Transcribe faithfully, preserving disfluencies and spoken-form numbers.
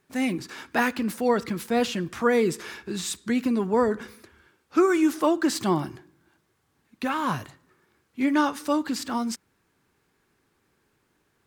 things. Back and forth, confession, praise, speaking the word. Who are you focused on? God. You're not focused on